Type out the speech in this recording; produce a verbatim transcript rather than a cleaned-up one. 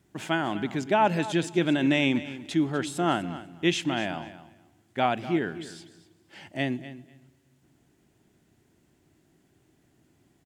Profound, because God has just given a name to her son, Ishmael. God hears. And